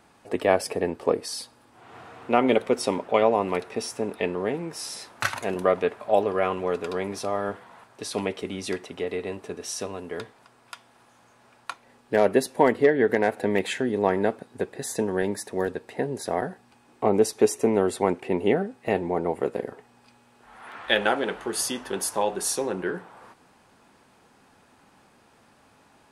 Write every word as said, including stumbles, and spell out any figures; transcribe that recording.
the gasket in place. Now I'm going to put some oil on my piston and rings and rub it all around where the rings are. This will make it easier to get it into the cylinder. Now at this point here, you're going to have to make sure you line up the piston rings to where the pins are. On this piston there's one pin here and one over there. And now I'm going to proceed to install the cylinder.